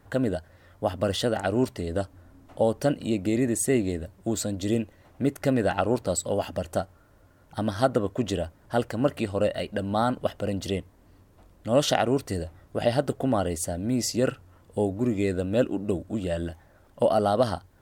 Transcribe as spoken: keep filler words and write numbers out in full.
ka mid a waxbarashada carruurteeda oo tan iyo geerida saygeeda uusan jirin mid ka mid a carruurtaas oo waxbarta ama haddaba ku jira halka markii hore ay dhammaan waxbaran jireen. Nolosha carruurteeda waxay hadda ku maaraysaa miis yar oo gurigeeda meel u dhow u yaala oo alaabaha